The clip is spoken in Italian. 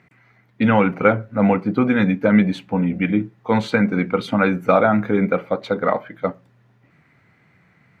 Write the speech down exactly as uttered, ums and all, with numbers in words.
Inoltre, la moltitudine di temi disponibili consente di personalizzare anche l'interfaccia grafica.